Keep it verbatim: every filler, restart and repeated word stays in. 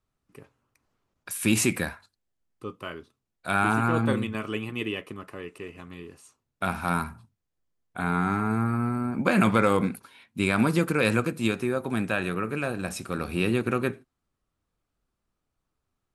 Física. Total. Física o Ah, terminar la ingeniería que no acabé, que dejé a medias. ajá. Ah, bueno, pero digamos, yo creo, es lo que te- yo te iba a comentar. Yo creo que la, la psicología, yo creo que